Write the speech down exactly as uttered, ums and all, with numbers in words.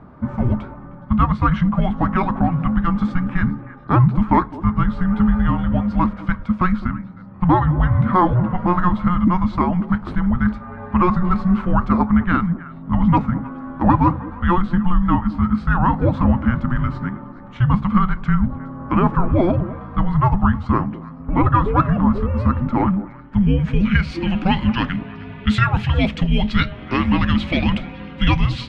thought the devastation caused by Galakrond had begun to sink in, and the fact that they seemed to be the only ones left fit to face him. The mowing wind howled, but Malygos heard another sound mixed in with it, but as he listened for it to happen again, there was nothing. However, the icy blue noticed that Ysera also appeared to be listening. She must have heard it too, and after a while, there was another brief sound. Malygos recognized it the second time, the mournful hiss of a proto-dragon. Ysera flew off towards it, and Malygos followed. The others